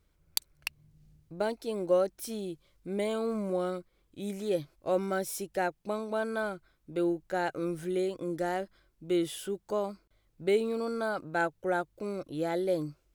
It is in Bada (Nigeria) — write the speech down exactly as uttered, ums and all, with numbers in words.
Banki ngoti meumwa ilie oma sika kpangbana beuka nvle nga besukɔ benyununa bakula kun yalɛn.